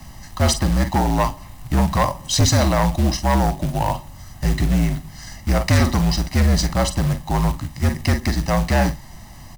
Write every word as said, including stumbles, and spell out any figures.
kastemekolla, jonka sisällä on kuusi valokuvaa, eikö niin? Ja kertomus, että kenen se kastemekko on, ketkä sitä on käyttänyt.